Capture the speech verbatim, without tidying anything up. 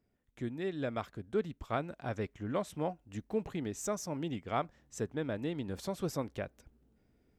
que naît la marque Doliprane avec le lancement du comprimé cinq cents milligrammes cette même année mille neuf cent soixante-quatre.